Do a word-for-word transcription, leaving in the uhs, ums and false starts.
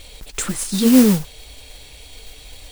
It was you.